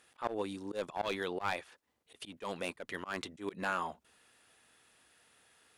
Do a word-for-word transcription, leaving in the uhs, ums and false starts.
How will you live all your life if you don't make up your mind to do it now?